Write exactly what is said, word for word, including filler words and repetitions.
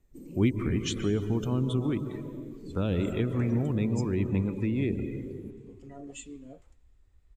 We preach three or four times a week, they every morning or evening of the year.